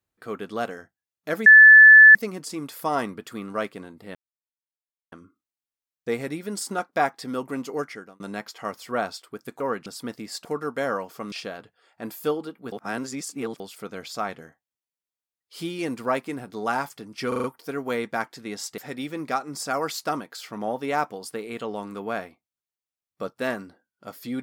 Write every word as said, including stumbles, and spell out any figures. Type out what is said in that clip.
coded letter. Everything had seemed fine between Riken and him. They had even snuck back to Milgren's orchard on the next Hearth's Rest with the storage the smithy's quarter barrel from the shed and filled it with Anzi steels for their cider. He and Riken had laughed and joked their way back to the estate, had even gotten sour stomachs from all the apples they ate along the way. But then, a few